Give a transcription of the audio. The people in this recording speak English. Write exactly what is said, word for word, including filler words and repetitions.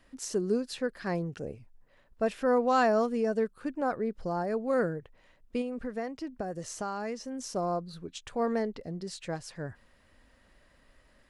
salutes her kindly, but for a while the other could not reply a word, being prevented by the sighs and sobs which torment and distress her.